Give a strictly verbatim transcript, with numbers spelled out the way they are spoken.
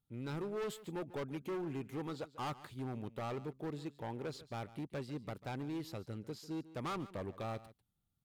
نہرو اوس تِمو گۄڈنِکیو لیڈرو منٛزٕ اکھ یِمو مُطالبہٕ کوٚر زِ کانگریس پارٹی پَزِ برطانوی سلطنتس سۭتۍ تمام تعلقات